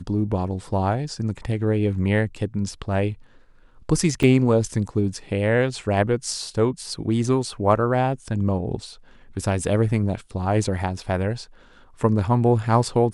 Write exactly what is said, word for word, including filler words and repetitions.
blue bottle flies in the category of mere kittens play. Pussy's game list includes hares, rabbits, stoats, weasels, water rats, and moles, besides everything that flies or has feathers. From the humble household